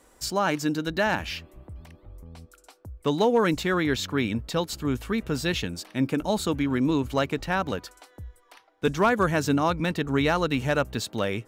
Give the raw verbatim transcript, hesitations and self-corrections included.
slides into the dash. The lower interior screen tilts through three positions and can also be removed like a tablet. The driver has an augmented reality head-up display,